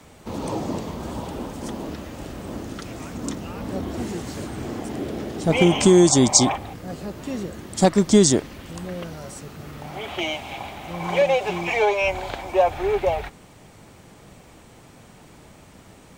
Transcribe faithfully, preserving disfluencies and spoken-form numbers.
ひゃくきゅうじゅういち、ひゃくきゅうじゅう。